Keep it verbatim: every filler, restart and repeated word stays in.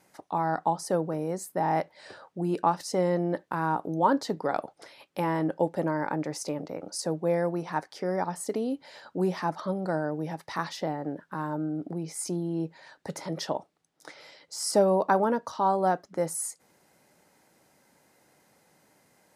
are also ways that we often uh, want to grow and open our understanding. So where we have curiosity, we have hunger, we have passion, um, we see potential. So I want to call up this